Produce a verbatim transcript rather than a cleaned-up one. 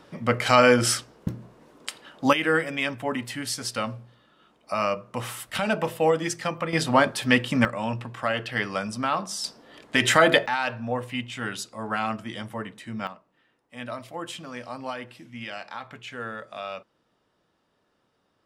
because later in the M forty-two system, uh, kind of before these companies went to making their own proprietary lens mounts, they tried to add more features around the M forty-two mount. And unfortunately, unlike the uh, Aputure uh,